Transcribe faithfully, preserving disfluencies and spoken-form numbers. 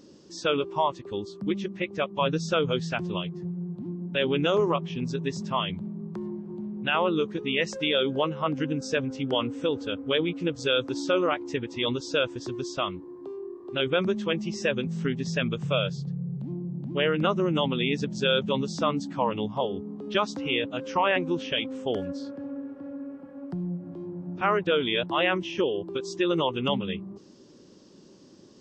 solar particles, which are picked up by the SOHO satellite. There were no eruptions at this time. Now a look at the S D O one seventy-one filter, where we can observe the solar activity on the surface of the Sun. November twenty-seventh through December first. Where another anomaly is observed on the Sun's coronal hole. Just here, a triangle shape forms. Pareidolia, I am sure, but still an odd anomaly.